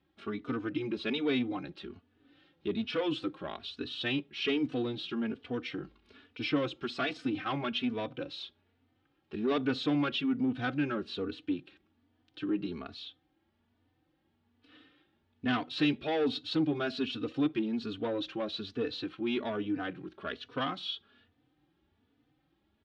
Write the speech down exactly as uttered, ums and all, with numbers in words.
for he could have redeemed us any way he wanted to. Yet he chose the cross, this shameful instrument of torture, to show us precisely how much he loved us, that he loved us so much he would move heaven and earth, so to speak, to redeem us. Now, Saint Paul's simple message to the Philippians as well as to us is this: if we are united with Christ's cross,